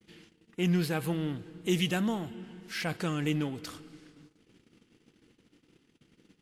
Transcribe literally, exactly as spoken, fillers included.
Et nous avons évidemment chacun les nôtres.